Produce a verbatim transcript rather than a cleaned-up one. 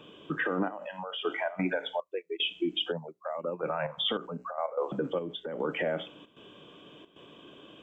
for turnout in Mercer County. That's one thing they should be extremely proud of, and I am certainly proud of the votes that were cast